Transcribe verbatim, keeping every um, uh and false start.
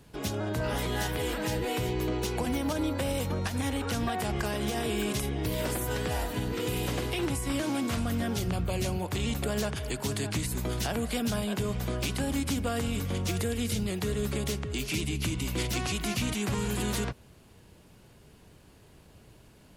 Kwenye money be, anarita majakaya it. You're so loving me. Ingisi yangu nyama nyami na balango itwala. Ekote kisu, haruke maido. Itori tibai, itori tinendere kede. Ikidi kidi, ikidi kidi burududu.